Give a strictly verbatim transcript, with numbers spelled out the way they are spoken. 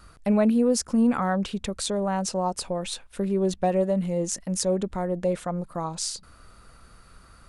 And when he was clean armed, he took Sir Launcelot's horse, for he was better than his, and so departed they from the cross.